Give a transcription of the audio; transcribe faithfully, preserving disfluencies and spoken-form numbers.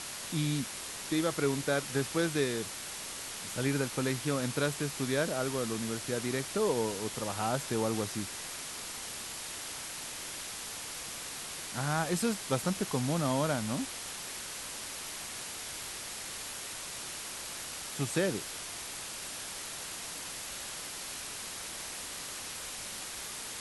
Y te iba a preguntar, después de salir del colegio, ¿entraste a estudiar algo a la universidad directo o, o trabajaste o algo así? Ah, eso es bastante común ahora, ¿no? Sucede.